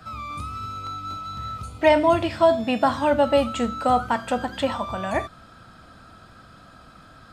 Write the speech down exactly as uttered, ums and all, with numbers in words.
প্ৰেমৰ দিশত বিবাহৰ বাবে যোগ্য পাত্ৰ পাত্ৰীসকলৰ